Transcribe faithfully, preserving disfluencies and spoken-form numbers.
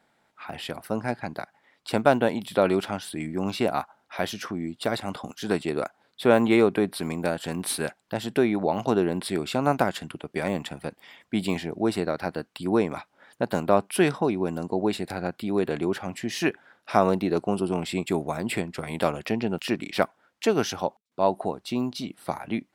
还是要分开看待。前半段一直到刘长死于雍县啊，还是处于加强统治的阶段，虽然也有对子民的仁慈，但是对于王后的仁慈有相当大程度的表演成分，毕竟是威胁到他的地位嘛。那等到最后一位能够威胁他的地位的刘长去世，汉文帝的工作重心就完全转移到了真正的治理上。这个时候包括经济、法律